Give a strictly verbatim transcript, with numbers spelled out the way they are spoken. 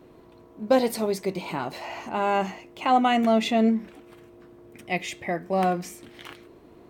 but it's always good to have. Uh, calamine lotion, extra pair of gloves,